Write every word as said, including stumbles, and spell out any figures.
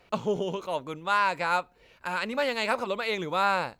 โอ้โหขอบคุณมากครับอ่าอันนี้มายังไงครับขับรถมาเองหรือว่า